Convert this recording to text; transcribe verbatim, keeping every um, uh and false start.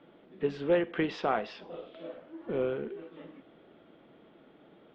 is very precise. Uh,